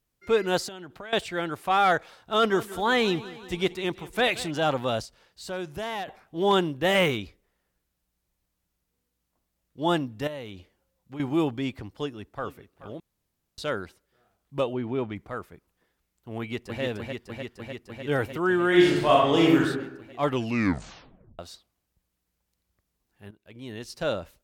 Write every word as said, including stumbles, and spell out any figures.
putting us under pressure, under fire, under, under flame, flame to get the imperfections out of us, so that one day, one day, we will be completely perfect. I won't be on this earth, but we will be perfect. When we get to we heaven, get to, we get to, we get to, we get to, there are three reasons why believers are to live. And again, it's tough.